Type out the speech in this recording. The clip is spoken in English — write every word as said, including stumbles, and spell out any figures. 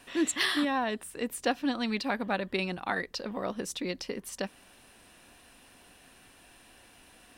Yeah, it's it's definitely, we talk about it being an art of oral history. It, it's definitely